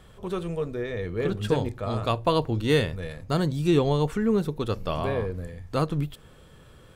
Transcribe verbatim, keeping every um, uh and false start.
꽂아준 건데 왜 그렇죠. 문제입니까? 어, 그러니까 아빠가 보기에 네. 나는 이게 영화가 훌륭해서 꽂았다. 네, 네. 나도 미...